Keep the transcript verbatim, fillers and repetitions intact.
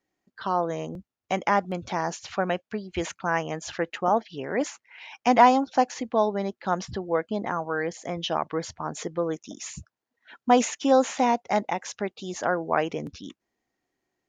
calling, and admin tasks for my previous clients for twelve years, and I am flexible when it comes to working hours and job responsibilities. My skill set and expertise are wide and deep.